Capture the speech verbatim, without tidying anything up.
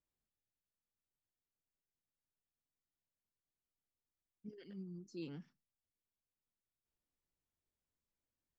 อืมอืมจริง